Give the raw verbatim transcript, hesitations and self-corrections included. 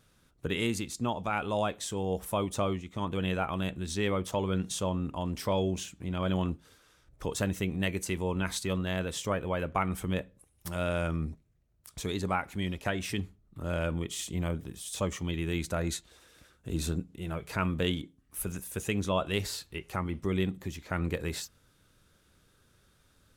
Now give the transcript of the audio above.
But it is, it's not about likes or photos. You can't do any of that on it. There's zero tolerance on, on trolls. You know, anyone puts anything negative or nasty on there, they're straight away, they're banned from it. Um, so it is about communication, um, which, you know, social media these days is, you know, it can be, for the, for things like this, it can be brilliant because you can get this